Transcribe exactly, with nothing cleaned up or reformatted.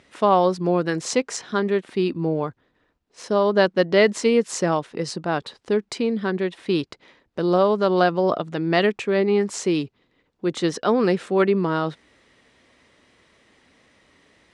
falls more than six hundred feet more, so that the Dead Sea itself is about thirteen hundred feet below the level of the Mediterranean Sea, which is only forty miles.